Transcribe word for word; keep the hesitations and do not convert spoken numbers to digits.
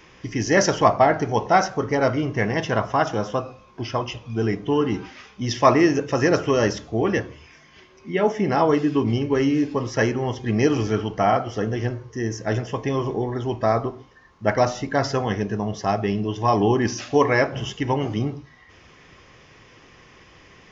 e fizesse a sua parte, votasse, porque era via internet, era fácil, era só puxar o título do eleitor e, e fazer a sua escolha. E ao final aí de domingo, aí, quando saíram os primeiros resultados, ainda a gente, a gente só tem o, o resultado da classificação, a gente não sabe ainda os valores corretos que vão vir